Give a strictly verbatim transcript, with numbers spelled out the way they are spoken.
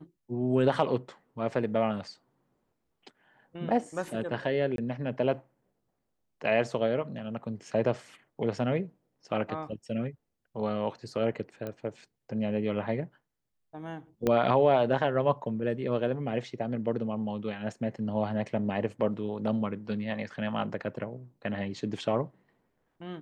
ودخل اوضته وقفل الباب على نفسه. مم. بس بس كده. تخيل ان احنا ثلاث عيال صغيره، يعني انا كنت ساعتها في اولى ثانوي، ساره كانت في اه ثالثه ثانوي، واختي الصغيره كانت في في, في تانية اعدادي ولا حاجه. تمام. وهو دخل رمى القنبله دي. هو غالبا ما عرفش يتعامل برضه مع الموضوع، يعني انا سمعت ان هو هناك لما عرف برضه دمر الدنيا، يعني اتخانق مع الدكاتره وكان هيشد في شعره. مم.